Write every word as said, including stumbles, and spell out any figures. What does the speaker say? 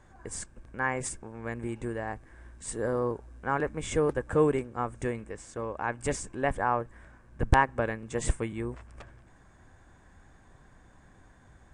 it's nice when we do that. So now let me show the coding of doing this. So I've just left out the back button just for you.